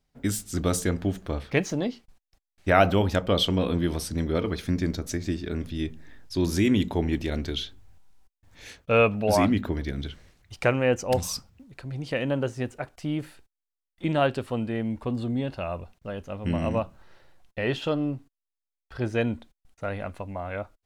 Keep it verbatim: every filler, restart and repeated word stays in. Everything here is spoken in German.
ist Sebastian Puffpaff. Kennst du nicht? Ja, doch, ich habe da schon mal irgendwie was zu dem gehört, aber ich finde den tatsächlich irgendwie so semi-komödiantisch. Äh, boah. Semi-komödiantisch. Ich kann mir jetzt auch, das, ich kann mich nicht erinnern, dass ich jetzt aktiv Inhalte von dem konsumiert habe. Sag ich jetzt einfach mal. Mhm. Aber er ist schon präsent, sage ich einfach mal, ja.